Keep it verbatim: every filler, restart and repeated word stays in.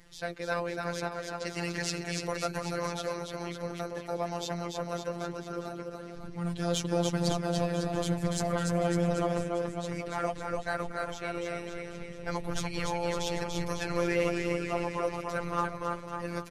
se han quedado en casa, se tienen que sentir importantes porque van a ser muy importantes, todos vamos a ser muy importantes. Bueno, ya su lado pensando en el próximo fin de semana, sí, claro, claro, claro, claro, sí, hemos conseguido siete puntos de nueve y vamos por otros tres más en nuestro